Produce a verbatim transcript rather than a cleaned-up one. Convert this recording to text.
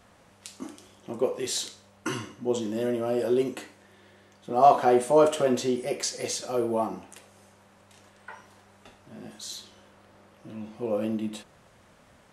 I've got this, was in there anyway, a link. It's an R K five twenty X S O one. And it's hollow ended